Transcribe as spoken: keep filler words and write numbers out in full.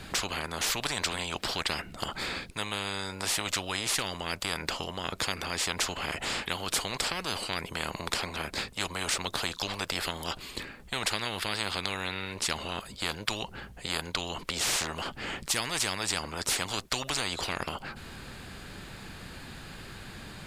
出牌呢，说不定中间有破绽啊。那么那就就微笑嘛，点头嘛，看他先出牌，然后从他的话里面我们看看有没有什么可以攻的地方啊。因为我常常我发现很多人讲话言多，言多必失嘛，讲着讲着讲着前后都不在一块儿了。